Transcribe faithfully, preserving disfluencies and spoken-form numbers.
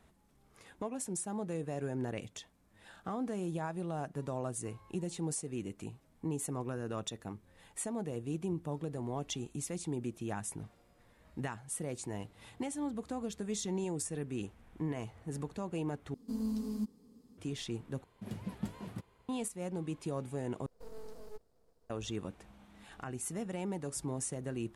Mogla sam samo da joj verujem na reč. A onda je javila da dolaze i da ćemo se videti. Nisam mogla da dočekam. Samo da je vidim, pogledam u oči i sve će mi biti jasno. Da, srećna je. Ne samo zbog toga što više nije u Srbiji. Ne, zbog toga ima tu tiši dok nije svejedno biti odvojen od život. Ali sve vreme dok smo sedeli i